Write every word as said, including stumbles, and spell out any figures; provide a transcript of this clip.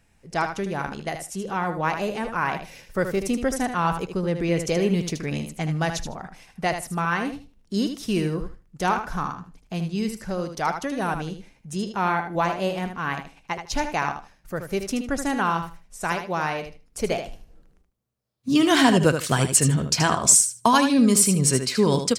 Doctor Yami, that's D R Y A M I, for fifteen percent off Equilibria's Daily Nutri-Greens and much more. That's my E Q dot com and use code Doctor Yami, D R Y A M I, at checkout for fifteen percent off site-wide today. You know how to book flights and hotels. All you're missing is a tool to